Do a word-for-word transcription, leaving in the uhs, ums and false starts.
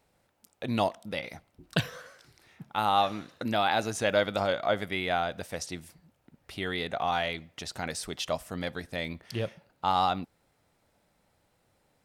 not there. um, no, as I said, over the over the uh, the festive period, I just kind of switched off from everything. Yep. Um,